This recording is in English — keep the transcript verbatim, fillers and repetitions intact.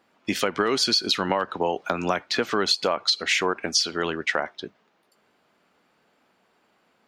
The fibrosis is remarkable and lactiferous ducts are short and severely retracted.